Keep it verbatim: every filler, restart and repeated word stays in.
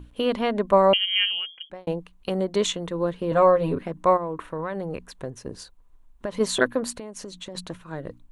He had had to borrow from the bank in addition to what he had already had borrowed for running expenses. But his circumstances justified it.